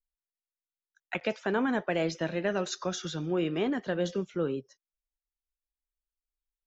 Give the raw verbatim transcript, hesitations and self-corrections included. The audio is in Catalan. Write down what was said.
Aquest fenomen apareix darrere dels cossos en moviment a través d'un fluid.